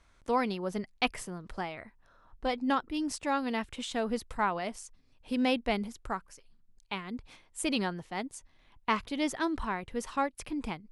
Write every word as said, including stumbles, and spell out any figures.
Thorny was an excellent player, but not being strong enough to show his prowess, he made Ben his proxy, and, sitting on the fence, acted as umpire to his heart's content.